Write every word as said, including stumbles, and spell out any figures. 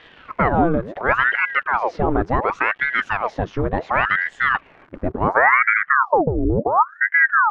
Alors, le troisième position en matière de santé des services sociaux et d'assurance.